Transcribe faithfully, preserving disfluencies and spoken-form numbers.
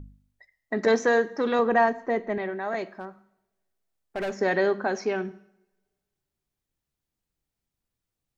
Entonces tú lograste tener una beca para estudiar educación.